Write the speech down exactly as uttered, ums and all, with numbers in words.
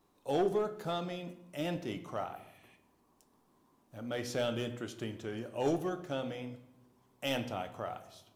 Overcoming Antichrist. That may sound interesting to you. Overcoming Antichrist.